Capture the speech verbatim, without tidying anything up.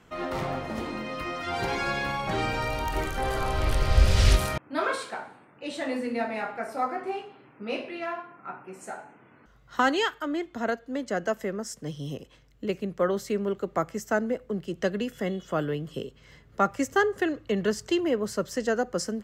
नमस्कार, Asia news India में आपका स्वागत है। मैं प्रिया आपके साथ। हानिया आमिर भारत में ज्यादा फेमस नहीं है, लेकिन पड़ोसी मुल्क पाकिस्तान में उनकी तगड़ी फैन फॉलोइंग है। पाकिस्तान फिल्म इंडस्ट्री में वो सबसे ज्यादा पसंद